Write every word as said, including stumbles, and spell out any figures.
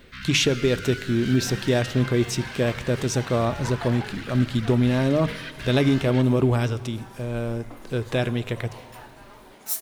kisebb értékű műszaki elektronikai cikkek, tehát ezek, a, ezek amik, amik így dominálnak, de leginkább mondom a ruházati termékeket